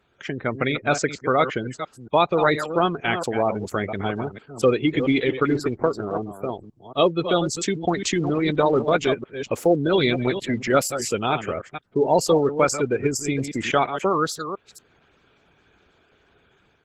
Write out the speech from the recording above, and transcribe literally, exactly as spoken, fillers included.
Company, Essex Productions, bought the rights from Axelrod and Frankenheimer so that he could be a producing partner on the film. Of the film's two point two million dollars budget, a full million went to just Sinatra, who also requested that his scenes be shot first